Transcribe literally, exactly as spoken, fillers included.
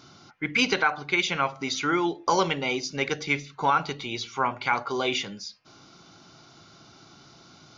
Repeated application of this rule eliminates negative quantities from calculations.